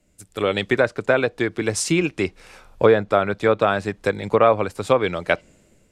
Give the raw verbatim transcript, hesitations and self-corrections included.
niin pitäisikö tälle tyypille silti ojentaa nyt jotain sitten niin kuin rauhallista sovinnon kättä?